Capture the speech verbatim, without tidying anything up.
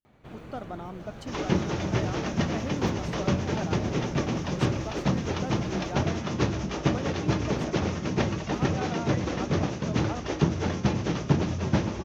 उत्तर बनाम दक्षिण